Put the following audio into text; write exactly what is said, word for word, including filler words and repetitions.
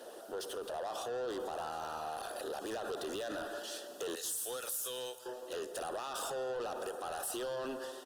vuestro trabajo y para la vida cotidiana. El esfuerzo, el trabajo, la preparación